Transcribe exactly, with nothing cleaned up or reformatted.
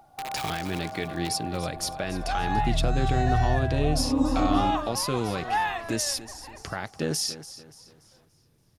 time and a good reason to like spend time with each other during the holidays. Um, also, like this practice